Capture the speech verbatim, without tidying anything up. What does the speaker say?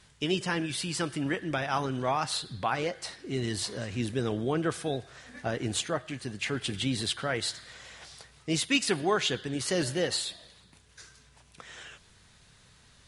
Anytime you see something written by Alan Ross, buy it. It is, uh, he's been a wonderful uh, instructor to the Church of Jesus Christ. And he speaks of worship, and he says this: